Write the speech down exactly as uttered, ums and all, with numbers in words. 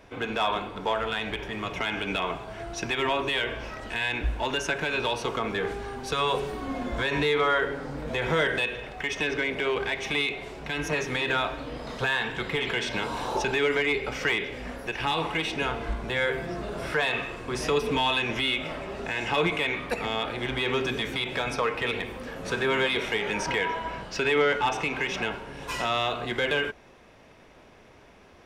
Vrindavan, the borderline between Mathura and Vrindavan. So they were all there, and all the Sakhas has also come there. So when they were, they heard that Krishna is going to, actually Kansa has made a plan to kill Krishna. So they were very afraid that how Krishna, their friend who is so small and weak, and how he can, uh, he will be able to defeat Kansa or kill him. So they were very afraid and scared. So they were asking Krishna, uh, you better